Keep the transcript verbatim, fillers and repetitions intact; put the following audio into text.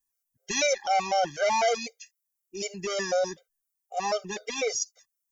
They are right in the on the disc.